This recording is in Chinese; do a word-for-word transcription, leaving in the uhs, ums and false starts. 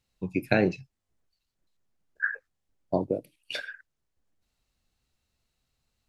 我可以看一下。好的。